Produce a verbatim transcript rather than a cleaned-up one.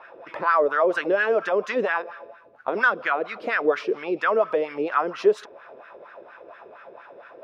power. They're always like, no, no, no, don't do that. I'm not God. You can't worship me. Don't obey me. I'm just